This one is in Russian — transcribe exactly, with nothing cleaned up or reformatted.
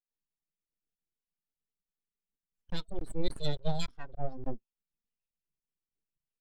В каком смысле это ваша дружба?